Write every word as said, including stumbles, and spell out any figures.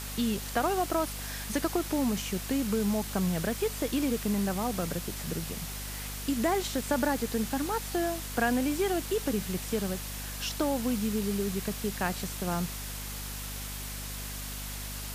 И второй вопрос. За какой помощью ты бы мог ко мне обратиться или рекомендовал бы обратиться другим? И дальше собрать эту информацию, проанализировать и порефлексировать, что выделили люди, какие качества,